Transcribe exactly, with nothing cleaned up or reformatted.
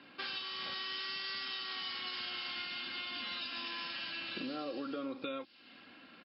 So now that we're done with that,